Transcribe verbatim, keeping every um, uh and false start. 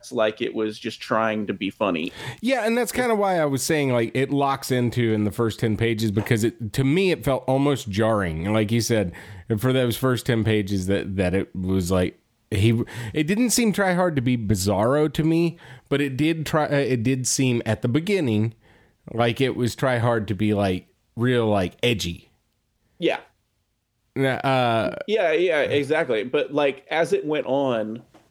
like it was just trying to be funny. Yeah, and that's kind of why I was saying, like, it locks into in the first ten pages, because it, to me, it felt almost jarring. Like you said, for those first ten pages, that, that it was like, he, it didn't seem try hard to be Bizarro to me, but it did try, it did seem at the beginning like it was try hard to be like real, like edgy. Yeah. Uh, yeah, yeah, exactly. But like, as it went on,